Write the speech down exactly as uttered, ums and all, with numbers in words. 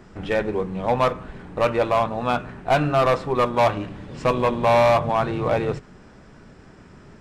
جابر وابن عمر رضي الله عنهما أن رسول الله صلى الله عليه وآله وسلم